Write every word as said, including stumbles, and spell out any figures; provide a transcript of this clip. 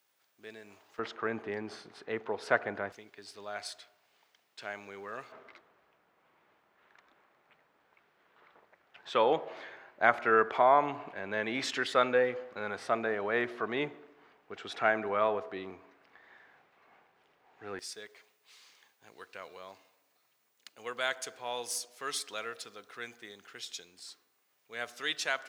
been in First Corinthians. It's April second, I think, is the last time we were. So, after Palm, and then Easter Sunday, and then a Sunday away for me, which was timed well with being really sick. That worked out well. And we're back to Paul's first letter to the Corinthian Christians. We have three chapters